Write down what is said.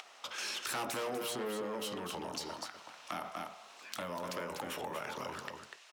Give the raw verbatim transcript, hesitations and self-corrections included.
Het gaat wel op zijn Noord-Hollandse land. Ja, ja. Daar hebben we alle twee wel comfort bij, geloof ik.